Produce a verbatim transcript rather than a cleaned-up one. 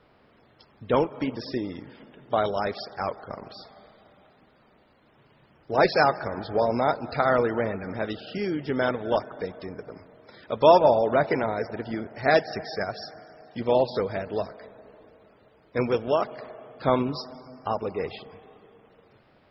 Don't be deceived by life's outcomes. Life's outcomes, while not entirely random, have a huge amount of luck baked into them. Above all, recognize that if you had success, you've also had luck. And with luck comes obligation.